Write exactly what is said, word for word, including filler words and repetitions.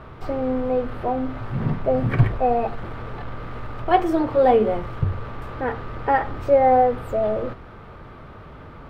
Nee, van uh, uh, wat is hem geleden? Uh, uh, uh,